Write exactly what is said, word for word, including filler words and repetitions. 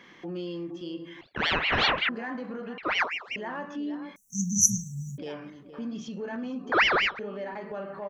documenti, un grande produttore di lati, quindi sicuramente troverai qualcosa